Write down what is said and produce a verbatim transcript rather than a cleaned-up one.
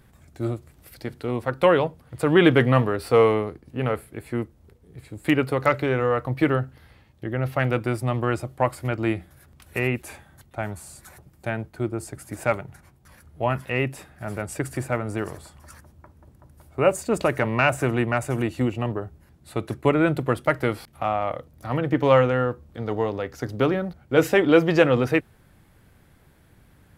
to, to factorial, it's a really big number. So you know, if, if you if you feed it to a calculator or a computer, you're going to find that this number is approximately eight times ten to the sixty-seven. One eight and then sixty-seven zeros. So that's just like a massively, massively huge number. So to put it into perspective, uh, how many people are there in the world? Like six billion? Let's say, let's be general. Let's say